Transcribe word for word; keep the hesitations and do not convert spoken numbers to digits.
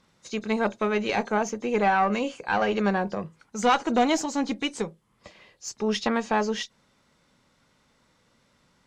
vtipných odpovedí ako asi tých reálnych, ale ideme na to. Zlatko, doniesol som ti pizzu. Spúšťame fázu štyri.